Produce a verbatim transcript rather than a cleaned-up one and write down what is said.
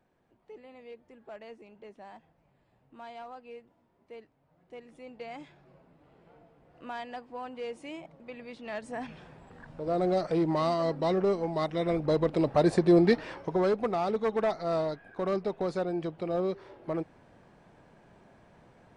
తెలియని వ్యక్తులు పడేసి ఉంటే సార్ మా అవ్వకి తెలిసింటే మా అన్నకు ఫోన్ చేసి పిలిపించినారు సార్. ప్రధానంగా ఈ మా బాలుడు మాట్లాడడానికి భయపడుతున్న పరిస్థితి ఉంది. ఒకవైపు నాలుక కూడా కొడవలతో కోసారని చెప్తున్నారు. మనం